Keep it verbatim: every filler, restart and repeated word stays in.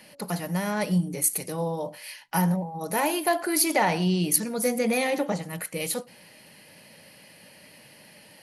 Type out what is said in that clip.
とかじゃないんですけど、あの、大学時代、それも全然恋愛とかじゃなくて、ちょっ